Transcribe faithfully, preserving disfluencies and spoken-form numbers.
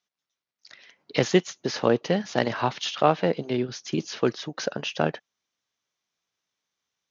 Er sitzt bis heute seine Haftstrafe in der Justizvollzugsanstalt